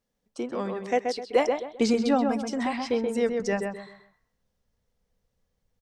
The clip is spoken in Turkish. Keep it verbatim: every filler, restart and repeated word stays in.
oyunu Patrick'le birinci olmak için her şeyimizi yapacağız.